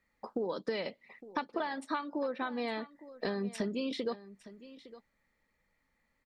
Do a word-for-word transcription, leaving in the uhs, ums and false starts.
库，对，它铺兰仓库上面，嗯，曾经是个